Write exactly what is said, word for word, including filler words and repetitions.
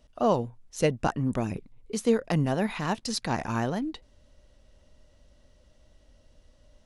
"Oh," said Button-Bright, "is there another half to Sky Island?"